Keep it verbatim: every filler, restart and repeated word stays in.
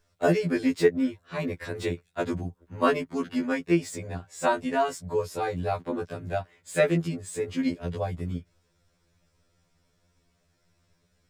ꯑꯔꯤꯕ ꯂꯤꯆꯠꯅꯤ ꯍꯥꯏꯅ ꯈꯟꯖꯩ ꯑꯗꯨꯕꯨ ꯃꯅꯤꯄꯨꯔꯒꯤ ꯃꯩꯇꯩꯁꯤꯡꯅ ꯁꯥꯟꯇꯤꯗꯥꯁ ꯒꯣꯁꯥꯏ ꯂꯥꯛꯄ ꯃꯇꯝꯗ ꯁꯦꯚꯦꯟꯇꯤꯟ ꯁꯦꯟꯆꯨꯔꯤ ꯑꯗꯨꯋꯥꯏꯗꯅꯤ꯫